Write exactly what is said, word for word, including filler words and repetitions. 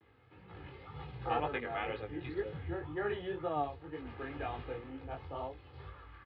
I don't think it matters at you, this you, point. You, you already used the freaking bring down thing. You messed up.